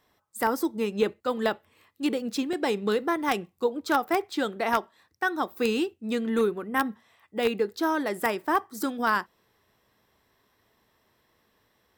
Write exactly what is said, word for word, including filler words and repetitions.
Giáo dục nghề nghiệp công lập, Nghị định chín mươi bảy mới ban hành cũng cho phép trường đại học tăng học phí nhưng lùi một năm. Đây được cho là giải pháp dung hòa